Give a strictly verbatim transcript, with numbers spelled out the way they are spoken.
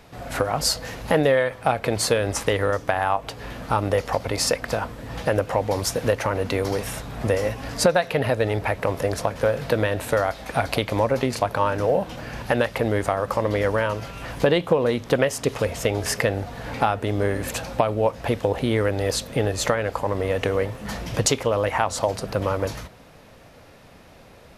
for us, and there are concerns there about um, their property sector and the problems that they're trying to deal with there. So that can have an impact on things like the demand for our, our key commodities like iron ore, and that can move our economy around. But equally, domestically, things can uh, be moved by what people here in the, in the Australian economy are doing, particularly households at the moment.